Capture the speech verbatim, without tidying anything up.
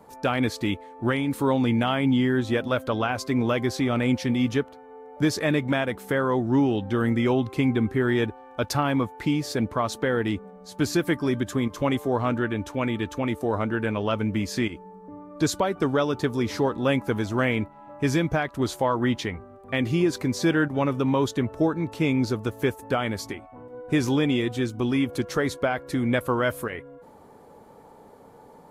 dynasty, reigned for only nine years yet left a lasting legacy on ancient Egypt? This enigmatic pharaoh ruled during the Old Kingdom period, a time of peace and prosperity, specifically between twenty-four hundred twenty to twenty-four hundred eleven B C. Despite the relatively short length of his reign, his impact was far-reaching, and he is considered one of the most important kings of the fifth dynasty. His lineage is believed to trace back to Neferefre,